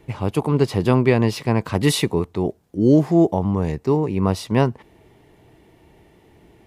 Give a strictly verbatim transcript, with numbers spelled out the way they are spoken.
조금 더 재정비하는 시간을 가지시고 또 오후 업무에도 임하시면